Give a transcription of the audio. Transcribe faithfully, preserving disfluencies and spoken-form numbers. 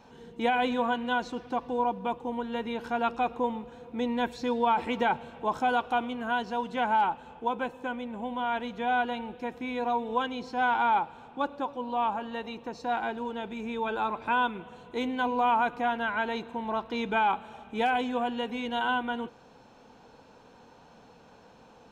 يا أيها الناس اتقوا ربكم الذي خلقكم من نفس واحدة وخلق منها زوجها وبث منهما رجالا كثيرا ونساء واتقوا الله الذي تساءلون به والأرحام إن الله كان عليكم رقيبا. يا أيها الذين آمنوا